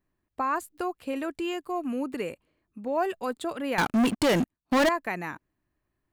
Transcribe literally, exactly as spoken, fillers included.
ᱯᱟᱥ ᱫᱚ ᱠᱷᱮᱞᱚᱸᱰᱤᱭᱟᱹ ᱠᱚ ᱢᱩᱫᱽᱨᱮ ᱵᱚᱞ ᱚᱪᱚᱜ ᱨᱮᱭᱟᱜ ᱢᱤᱫᱴᱟᱝ ᱦᱚᱨᱟ ᱠᱟᱱᱟ ᱾